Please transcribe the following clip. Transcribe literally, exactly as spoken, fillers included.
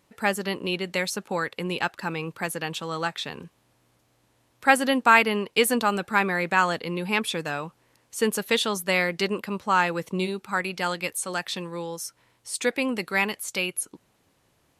The president needed their support in the upcoming presidential election. President Biden isn't on the primary ballot in New Hampshire, though, since officials there didn't comply with new party delegate selection rules, stripping the Granite State's